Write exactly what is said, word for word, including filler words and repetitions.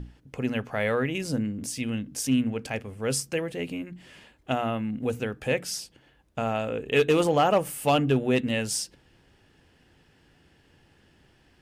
putting their priorities and seeing seeing what type of risks they were taking um, with their picks. Uh, it, it was a lot of fun to witness